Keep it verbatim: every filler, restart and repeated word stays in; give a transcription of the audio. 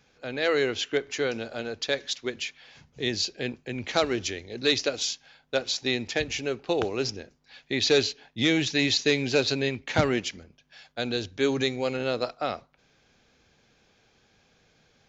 an area of Scripture and a, and a text which is in, encouraging. At least that's that's the intention of Paul, isn't it? He says, use these things as an encouragement and as building one another up.